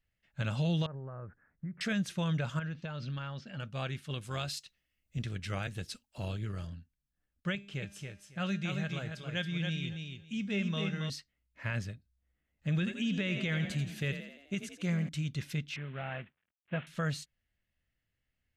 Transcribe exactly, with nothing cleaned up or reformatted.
and a whole lot of love, you transformed one hundred thousand miles and a body full of rust into a drive that's all your own. Brake kits, kits L E D, L E D headlights, headlights, whatever, you, whatever need. you need. eBay, eBay Motors has it. And with, with eBay, eBay Guaranteed Fit, it's guaranteed to fit your ride the first